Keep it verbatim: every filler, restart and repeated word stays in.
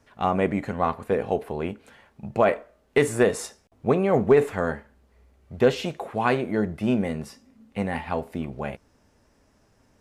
Uh, maybe you can rock with it, hopefully. But it's this. When you're with her, does she quiet your demons in a healthy way?